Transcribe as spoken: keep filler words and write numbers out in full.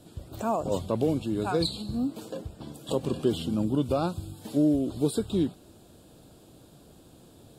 Tá ótimo. Ó, tá bom, Dias, tá. Hein? Uhum. Só pro peixe não grudar. O, você que